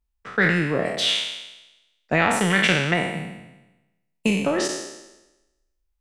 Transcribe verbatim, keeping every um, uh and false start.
pretty rich. They all seem richer than me. Eat those?